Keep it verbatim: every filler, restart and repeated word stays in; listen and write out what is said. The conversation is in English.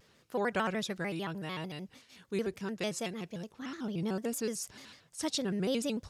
four daughters are very young then, and we would come visit, and I'd be like, wow, you know, this is such an amazing